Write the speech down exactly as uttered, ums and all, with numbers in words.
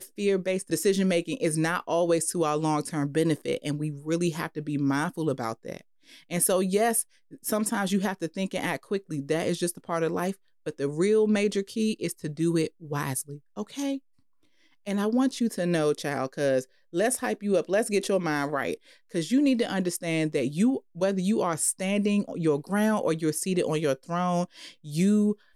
fear-based decision-making is not always to our long-term benefit, and we really have to be mindful about that. And so, yes, sometimes you have to think and act quickly. That is just a part of life. But the real major key is to do it wisely. Okay? And I want you to know, child, because let's hype you up. Let's get your mind right. Because you need to understand that you, whether you are standing on your ground or you're seated on your throne, you